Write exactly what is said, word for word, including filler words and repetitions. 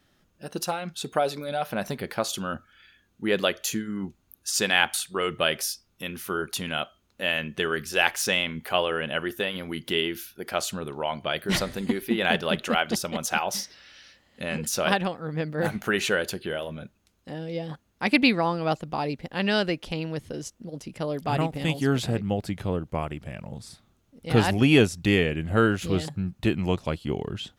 at the time, surprisingly enough. And I think a customer, we had like two Synapse road bikes in for tune-up, and they were exact same color and everything. And we gave the customer the wrong bike or something goofy, and I had to like drive to someone's house. And so I, I don't remember. I'm pretty sure I took your Element. Oh yeah. I could be wrong about the body pan- I know they came with those multicolored body panels. I don't panels, think yours had I... multicolored body panels. Because yeah, Leah's did, and hers was yeah. didn't look like yours.